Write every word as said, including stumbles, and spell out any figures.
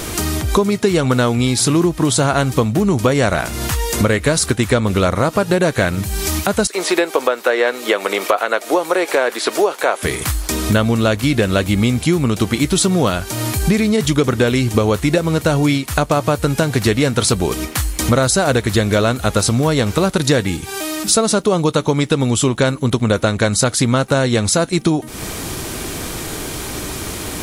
Komite yang menaungi seluruh perusahaan pembunuh bayaran. Mereka seketika menggelar rapat dadakan atas insiden pembantaian yang menimpa anak buah mereka di sebuah kafe. Namun lagi dan lagi Min Kyu menutupi itu semua. Dirinya juga berdalih bahwa tidak mengetahui apa-apa tentang kejadian tersebut. Merasa ada kejanggalan atas semua yang telah terjadi. Salah satu anggota komite mengusulkan untuk mendatangkan saksi mata yang saat itu